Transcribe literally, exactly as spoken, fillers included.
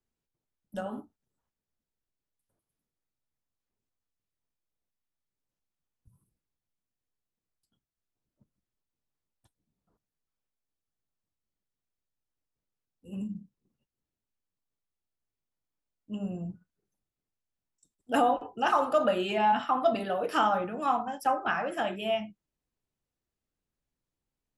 Đúng. Ừ. Ừ. Đúng, nó không có bị không có bị lỗi thời đúng không, nó sống mãi với thời gian.